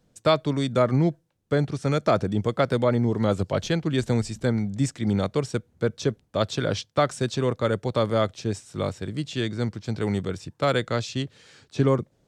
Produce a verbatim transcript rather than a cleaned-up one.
statului, dar nu pentru sănătate. Din păcate, banii nu urmează pacientul, este un sistem discriminator, se percep aceleași taxe celor care pot avea acces la servicii, exemplu centre universitare, ca și celor